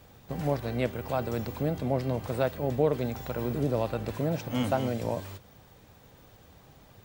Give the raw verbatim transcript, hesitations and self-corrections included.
Можно не прикладывать документы, можно указать об органе, который выдал этот документ, чтобы mm-hmm. сами у него